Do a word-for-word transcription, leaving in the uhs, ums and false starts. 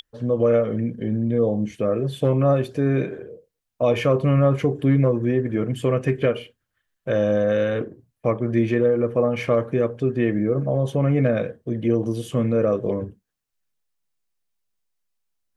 Aslında bayağı ün- ünlü olmuşlardı. Sonra işte Ayşe Hatun Önal çok duymadı diye biliyorum. Sonra tekrar eee, farklı D J'lerle falan şarkı yaptı diye biliyorum. Ama sonra yine yıldızı söndü herhalde onun.